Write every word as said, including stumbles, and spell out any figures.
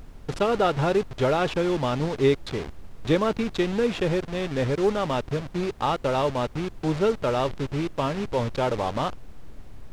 વરસાદ આધારિત જળાશયોમાંનું એક છે, જેમાંથી ચેન્નઈ શહેરને નહેરોના માધ્યમથી આ તળાવમાંથી પુઝલ તળાવ સુધી પાણી પહોંચાડવામાં